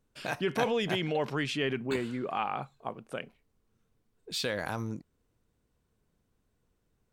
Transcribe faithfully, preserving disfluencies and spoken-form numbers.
You'd probably be more appreciated where you are, I would think. Sure, I'm